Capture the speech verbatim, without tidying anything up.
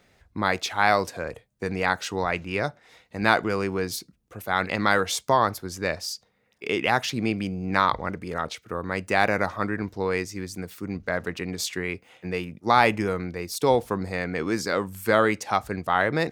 my childhood than the actual idea. And that really was profound. And my response was this. It actually made me not want to be an entrepreneur. My dad had one hundred employees. He was in the food and beverage industry, and they lied to him. They stole from him. It was a very tough environment.